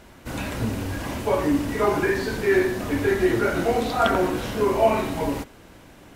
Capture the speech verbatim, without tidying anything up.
Fucking, you know, they sit there and think they better. The Most High gonna destroy all these motherfuckers.